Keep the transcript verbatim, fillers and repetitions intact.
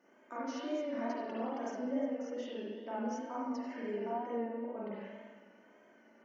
Anschließend hat er dort das Niedersächsische Landesamt für Lehrerbildung und